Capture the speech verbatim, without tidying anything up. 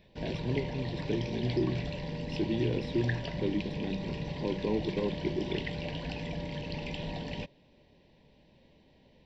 As Hamilton's mistaken injury, Sevilla assumed the league's mantle, although without good results.